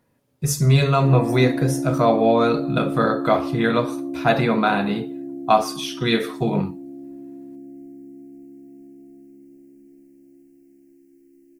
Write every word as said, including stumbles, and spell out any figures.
Is mian liom a bhuíochas a dá bháil le bhur dá thírealamh Paddy O'Mahony as scríobhchuam.